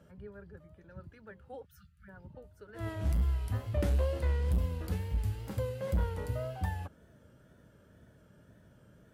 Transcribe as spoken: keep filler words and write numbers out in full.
जागेवर घरी केल्यावरती, बट होप सो मिळावं, होप सो.